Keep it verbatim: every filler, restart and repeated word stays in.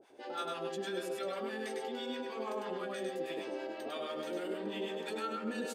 I'm just gonna keep on waiting underneath the mist.